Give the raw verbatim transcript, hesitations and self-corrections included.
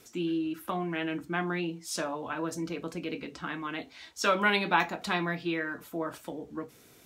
The phone ran out of memory, so I wasn't able to get a good time on it. So I'm running a backup timer here for full